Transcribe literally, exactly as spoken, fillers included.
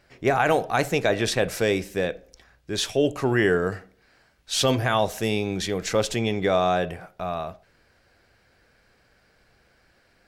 Yeah, I don't, I think I just had faith that this whole career, somehow things, you know, trusting in God, uh,